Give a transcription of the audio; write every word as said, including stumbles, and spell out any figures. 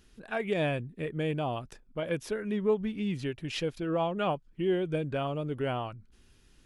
Again, it may not, but it certainly will be easier to shift the round up here than down on the ground.